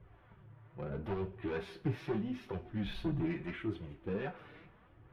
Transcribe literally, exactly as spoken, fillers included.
Voilà, donc spécialiste en plus des, des choses militaires.